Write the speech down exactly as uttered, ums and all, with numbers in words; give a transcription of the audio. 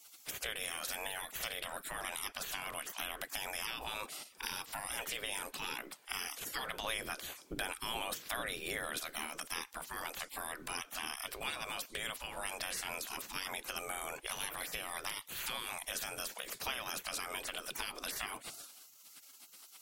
studios in New York City to record an episode, which later became the album uh, for M T V Unplugged. Uh, it's hard to believe that's been almost thirty years ago that that performance occurred, but uh, it's one of the most beautiful renditions of Fly Me to the Moon you'll ever hear. That song is in this week's playlist, as I mentioned at the top of the show.